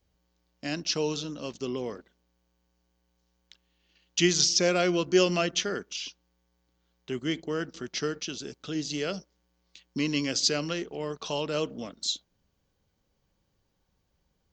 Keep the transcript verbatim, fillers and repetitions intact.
and chosen of the Lord. Jesus said, I will build my church. The Greek word for church is ecclesia, meaning assembly or called out ones.